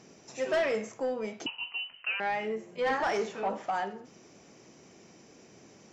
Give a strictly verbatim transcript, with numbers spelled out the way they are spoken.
That time in school we keep rice. Yeah, it's not it's for fun.